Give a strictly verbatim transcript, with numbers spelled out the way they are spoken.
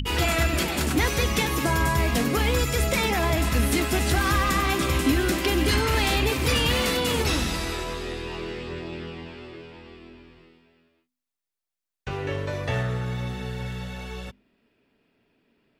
Nothing gets by the way to stay alive, 'cause if you try, you can do anything.